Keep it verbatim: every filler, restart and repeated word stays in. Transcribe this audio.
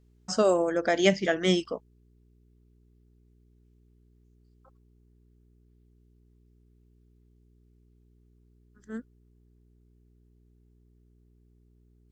caso, lo que haría es ir al médico. Ujú.